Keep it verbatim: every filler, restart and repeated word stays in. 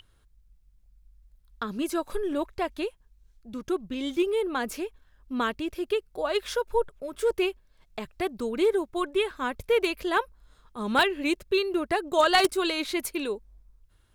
আমি যখন লোকটাকে দুটো বিল্ডিংয়ের মাঝে মাটি থেকে কয়েকশো ফুট উঁচুতে একটা দড়ির ওপর দিয়ে হাঁটতে দেখলাম, আমার হৃৎপিণ্ডটা গলায় চলে এসেছিল।